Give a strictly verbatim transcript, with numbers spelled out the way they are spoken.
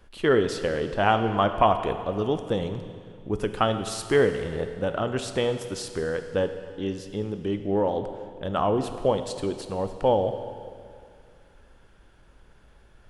Curious, Harry, to have in my pocket a little thing with a kind of spirit in it that understands the spirit that is in the big world and always points to its North Pole.